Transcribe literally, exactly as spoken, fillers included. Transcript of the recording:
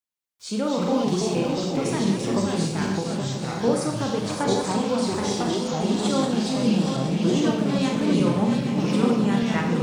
城を包囲して土佐に帰国した高速壁地下市最後の橋、優勝にじゅうねん ブイろく の役に赴く途上にあった